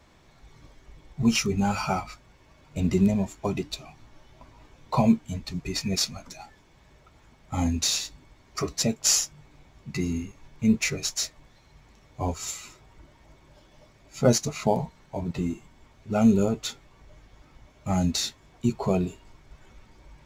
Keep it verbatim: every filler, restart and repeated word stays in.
which we now have in the name of auditor, come into business matter and protects the interest of, first of all, of the landlord, and equally